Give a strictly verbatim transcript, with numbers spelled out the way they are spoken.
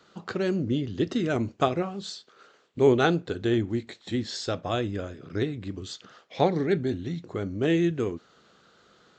Acrem mi litiam paras, non ante de victis Sabaiae regibus horribilique medo.